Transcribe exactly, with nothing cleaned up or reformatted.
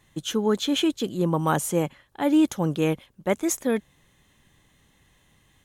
chuo cheshu chik yimama se ari thongge Bethesda